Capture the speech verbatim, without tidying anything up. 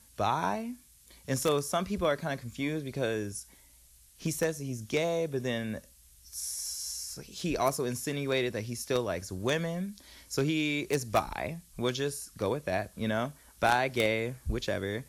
bi. And so some people are kind of confused because he says that he's gay, but then he also insinuated that he still likes women. So he is bi. We'll just go with that, you know? Bi, gay, whichever.